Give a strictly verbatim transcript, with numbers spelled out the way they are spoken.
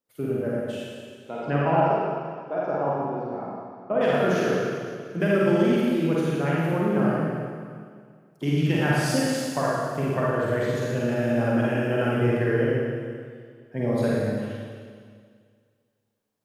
food and beverage. That's Now that's all a that's a healthy discount. Oh, yeah, for sure. And then the Believe Key, which is nine forty-nine, and you can have six park theme park reservations in a in a in a ninety-day period. Hang on one second here.